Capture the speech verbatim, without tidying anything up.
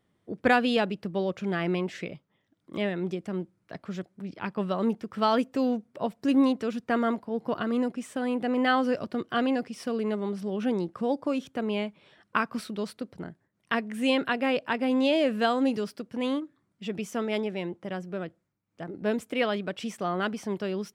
upraví, aby to bolo čo najmenšie. Neviem, kde tam akože, ako veľmi tú kvalitu ovplyvní to, že tam mám koľko aminokyselín. Tam je naozaj o tom aminokyselinovom zložení. Koľko ich tam je, ako sú dostupné. Ak zjem, ak aj, ak aj nie je veľmi dostupný, že by som, ja neviem, teraz budem, mať, budem strieľať iba čísla, ale aby som to ilustrovala.